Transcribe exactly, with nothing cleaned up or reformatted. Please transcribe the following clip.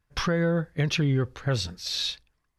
prayer enter your presence.